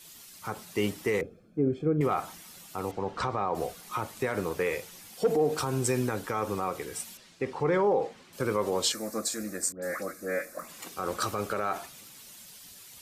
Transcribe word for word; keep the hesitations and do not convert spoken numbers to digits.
貼っていて、で、後ろには、あの、このカバーも貼ってあるので、ほぼ完全なガードなわけです。で、これを、例えばこう仕事中にですね、こうやって、あの、カバンから